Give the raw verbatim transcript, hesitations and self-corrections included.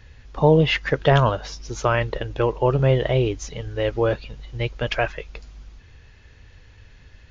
Polish cryptanalysts designed and built automated aids in their work in Enigma traffic.